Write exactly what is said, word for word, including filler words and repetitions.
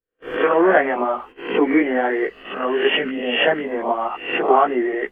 ကျွန်တော်တို့နိုင်ငံမှာလူမျိုးနေရတဲ့ကျွန်တော်တို့အချင်းပြည်နယ်ရှမ်းပြည်နယ်မှာဖြစ်ပွားနေတဲ့